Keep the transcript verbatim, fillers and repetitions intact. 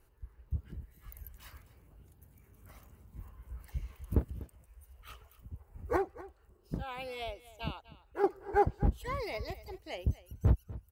Charlotte, stop. Charlotte, let them play.